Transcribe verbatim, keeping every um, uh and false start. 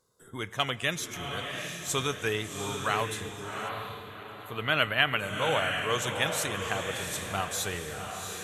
who had come against Judah, so that they were routed. For the men of Ammon and Moab rose against the inhabitants of Mount Seir,